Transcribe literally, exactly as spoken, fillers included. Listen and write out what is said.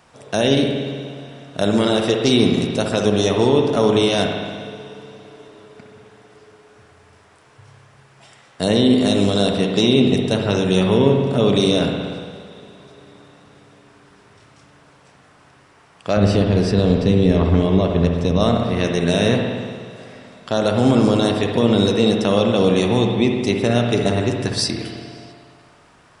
أي المنافقين اتخذوا اليهود أولياء، أي المنافقين اتخذوا اليهود أولياء. قال شيخ الإسلام ابن تيمية رحمه الله في الاقتضاء في هذه الآية، قال هم المنافقون الذين تولوا اليهود باتفاق أهل التفسير.